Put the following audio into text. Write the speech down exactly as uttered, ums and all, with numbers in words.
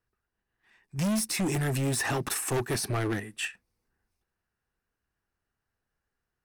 These two interviews helped focus my rage.